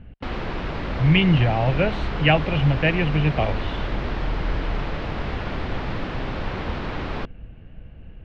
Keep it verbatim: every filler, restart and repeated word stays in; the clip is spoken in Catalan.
Menja algues i altres matèries vegetals.